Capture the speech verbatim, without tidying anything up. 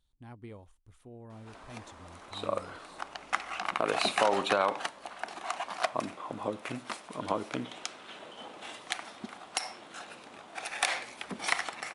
Now be off before I repainted my so now this folds out. I'm I'm hoping. I'm hoping.